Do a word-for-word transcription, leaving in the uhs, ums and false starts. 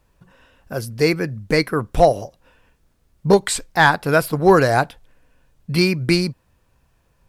That's David Baker Paul. Books at, that's the word at, D B